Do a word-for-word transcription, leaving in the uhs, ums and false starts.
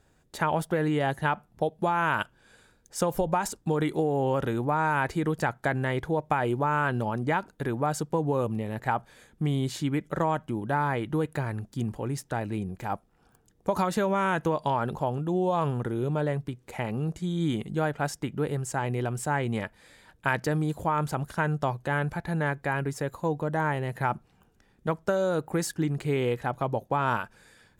ชาวออสเตรเลียครับพบว่าโซโฟบัสโมริโอหรือว่าที่รู้จักกันในทั่วไปว่าหนอนยักษ์หรือว่าซูเปอร์เวิร์มเนี่ยนะครับมีชีวิตรอดอยู่ได้ด้วยการกินโพลีสไตรีนครับพวกเขาเชื่อว่าตัวอ่อนของด้วงหรือแมลงปีกแข็งที่ย่อยพลาสติกด้วยเอนไซม์ในลำไส้เนี่ยอาจจะมีความสำคัญต่อการพัฒนาการรีไซเคิลก็ได้นะครับดรคริสลินเคครับเขาบอกว่า